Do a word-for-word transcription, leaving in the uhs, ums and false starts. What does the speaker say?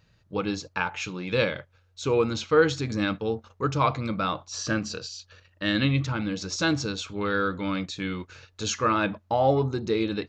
what is actually there. So in this first example, we're talking about census. And anytime there's a census, we're going to describe all of the data that